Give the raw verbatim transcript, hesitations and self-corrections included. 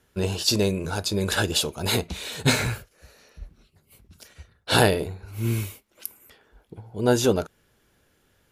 ね、ななねん、はちねんぐらいでしょうかね。はい。同じような